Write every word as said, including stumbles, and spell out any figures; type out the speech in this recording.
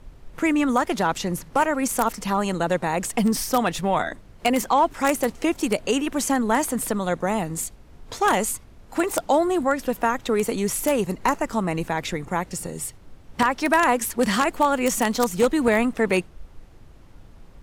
premium luggage options, buttery soft Italian leather bags, and so much more. And is all priced at fifty to eighty percent less than similar brands. Plus, Quince only works with factories that use safe and ethical manufacturing practices. Pack your bags with high-quality essentials you'll be wearing for vacation.